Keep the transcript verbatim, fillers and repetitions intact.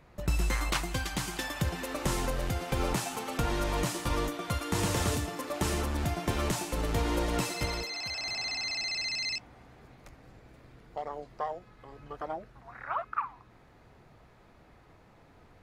Para o tal na canal.